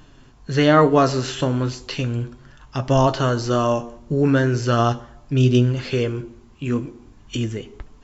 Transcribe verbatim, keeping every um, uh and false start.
There was something about the woman that made him easy.